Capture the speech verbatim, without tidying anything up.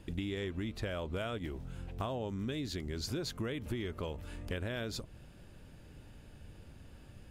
D A retail value. How amazing is this great vehicle? It has